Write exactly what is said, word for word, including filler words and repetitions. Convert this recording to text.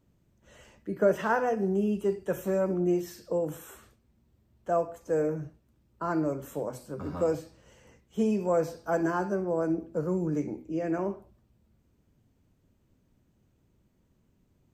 Because Harald needed the firmness of Doctor Arnold Forster, uh-huh. because he was another one ruling, you know.